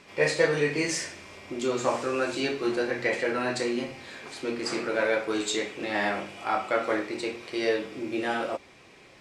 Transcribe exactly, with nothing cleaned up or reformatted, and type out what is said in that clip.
टेस्टेबिलिटीज़, जो सॉफ्टवेयर होना चाहिए पूरी तरह से टेस्टेड होना चाहिए, उसमें किसी प्रकार का कोई चेक नहीं आया, आपका क्वालिटी चेक किए बिना